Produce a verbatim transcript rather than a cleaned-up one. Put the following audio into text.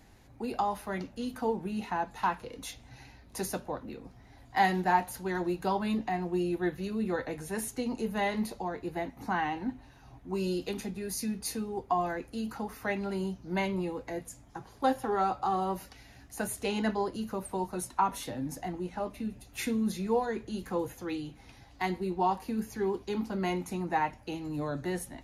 we offer an eco rehab package to support you. And that's where we go in and we review your existing event or event plan. We introduce you to our eco-friendly menu. It's a plethora of sustainable, eco-focused options, and we help you choose your eco three, and we walk you through implementing that in your business.